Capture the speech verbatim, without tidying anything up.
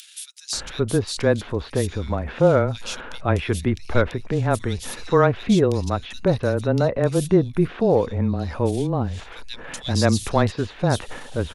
For this dreadful state of my fur, I should be perfectly happy, for I feel much better than I ever did before in my whole life, and am twice as fat as